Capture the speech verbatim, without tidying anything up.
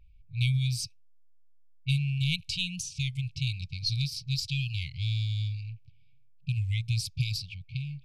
And it was in nineteen seventeen, I think. So let's let's do it now. Um, I'm gonna read this passage, okay?